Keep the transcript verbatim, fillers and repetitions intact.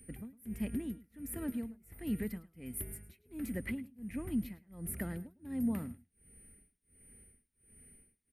advice and techniques from some of your most favourite artists. Tune into the Painting and Drawing channel on Sky one ninety-one.